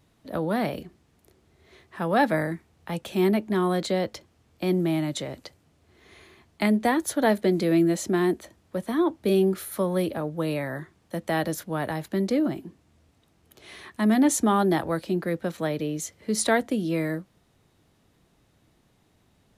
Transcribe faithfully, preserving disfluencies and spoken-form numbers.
away. However, I can acknowledge it and manage it. And that's what I've been doing this month without being fully aware that that is what I've been doing. I'm in a small networking group of ladies who start the year